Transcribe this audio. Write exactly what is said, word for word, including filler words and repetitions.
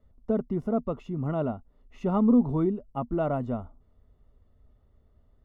तर तिसरा पक्षी म्हणाला, शहामृग होईल आपला राजा.